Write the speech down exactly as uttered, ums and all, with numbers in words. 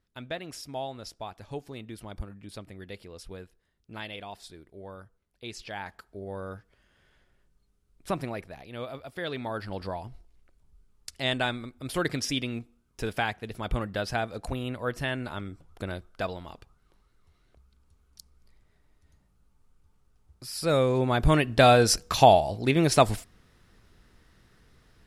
I'm betting small in this spot to hopefully induce my opponent to do something ridiculous with nine eight offsuit or ace-jack or something like that. You know, a, a fairly marginal draw. And I'm I'm sort of conceding to the fact that if my opponent does have a queen or a ten, I'm going to double him up. So my opponent does call, leaving himself with